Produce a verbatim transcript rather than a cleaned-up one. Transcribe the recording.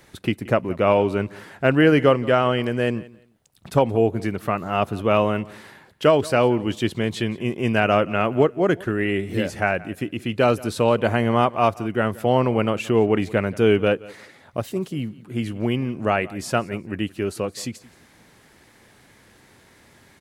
kicked a couple of goals and, and really got them going. And then Tom Hawkins in the front half as well. And Joel Selwood was just mentioned in, in that opener. What what a career he's yeah. had. If he, if he does decide to hang him up after the grand final, we're not sure what he's going to do. But I think he his win rate is something ridiculous, like sixty.